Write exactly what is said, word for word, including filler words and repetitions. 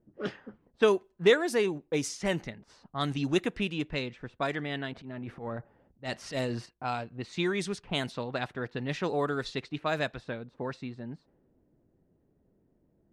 So there is a, a sentence on the Wikipedia page for Spider-Man nineteen ninety-four that says uh, the series was canceled after its initial order of sixty-five episodes, four seasons.